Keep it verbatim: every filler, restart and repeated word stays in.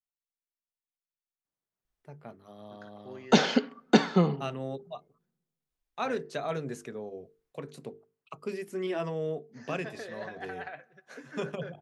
たかなんかこういうなあの、ま、あるっちゃあるんですけど、これちょっと確実にあの、バレてしまうので。